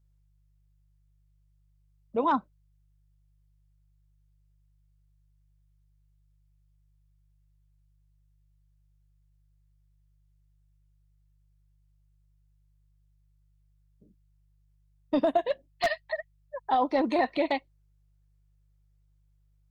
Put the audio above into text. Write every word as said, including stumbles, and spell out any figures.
Đúng không? Ờ, ok ok ok.